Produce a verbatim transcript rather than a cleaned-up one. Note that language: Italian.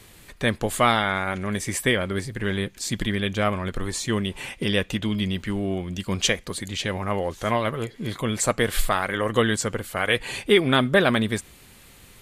Tempo fa non esisteva, dove si, privile- si privilegiavano le professioni e le attitudini più di concetto, si diceva una volta, no? il, il, il saper fare, l'orgoglio del saper fare, e una bella manifestazione